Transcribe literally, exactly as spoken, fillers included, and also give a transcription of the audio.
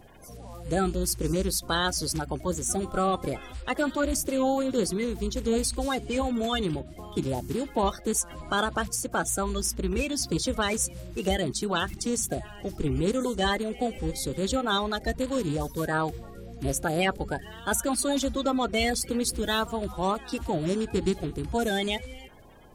Dando os primeiros passos na composição própria, a cantora estreou em dois mil e vinte e dois com um E P homônimo, que lhe abriu portas para a participação nos primeiros festivais e garantiu à artista o primeiro lugar em um concurso regional na categoria autoral. Nesta época, as canções de Duda Modesto misturavam rock com M P B contemporânea